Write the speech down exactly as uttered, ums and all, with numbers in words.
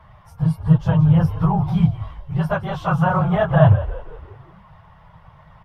Styczeń jest drugi, dwudziesta pierwsza zero jeden.